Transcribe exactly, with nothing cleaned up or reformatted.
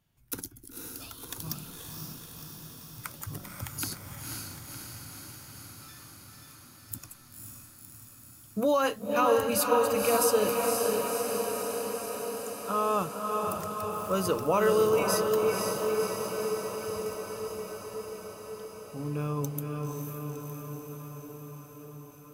What? How are we supposed to guess it? Uh, what is it? Water lilies? Oh no.